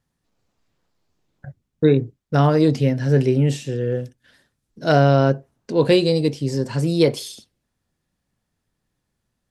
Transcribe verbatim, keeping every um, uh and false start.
对，然后又甜，它是零食。呃，我可以给你一个提示，它是液体。